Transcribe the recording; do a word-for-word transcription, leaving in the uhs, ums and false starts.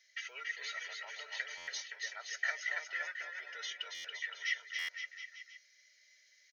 Folge des Aufeinandertreffens der Nazca-Platte mit der südamerikanische.